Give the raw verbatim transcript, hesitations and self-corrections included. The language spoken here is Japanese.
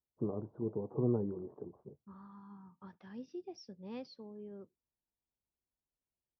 のある仕事は取らないようにしてますね。ああ、あ、大事ですね、そういう